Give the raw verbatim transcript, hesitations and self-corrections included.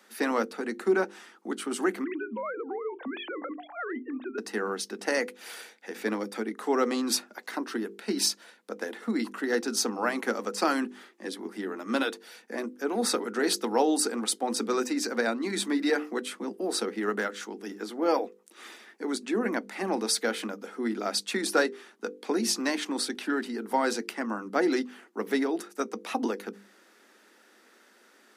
Whenua Todekura, which was recommended by the Royal Commission of Inquiry into the terrorist attack. He Whenua Todekura means a country at peace, but that hui created some rancour of its own, as we'll hear in a minute. And it also addressed the roles and responsibilities of our news media, which we'll also hear about shortly as well. It was during a panel discussion at the hui last Tuesday that Police National Security Advisor Cameron Bailey revealed that the public had